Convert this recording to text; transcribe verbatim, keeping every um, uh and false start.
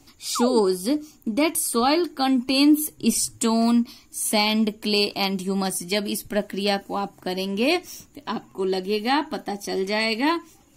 shows that soil contains stone, sand, clay and humus। जब इस प्रक्रिया को आप करेंगे तो आपको लगेगा, पता चल जाएगा